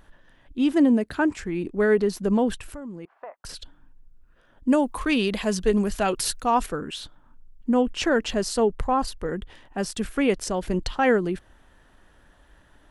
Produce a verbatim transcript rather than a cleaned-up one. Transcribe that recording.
even in the country where it is the most firmly fixed. No creed has been without scoffers. No church has so prospered as to free itself entirely